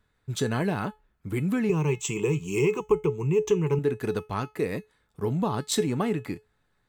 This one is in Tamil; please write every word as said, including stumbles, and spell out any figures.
கொஞ்ச நாளா விண்வெளி ஆராய்ச்சியில ஏகப்பட்ட முன்னேற்றம் நடந்திருக்கிறத பாக்க ரொம்ப ஆச்சரியமா இருக்கு.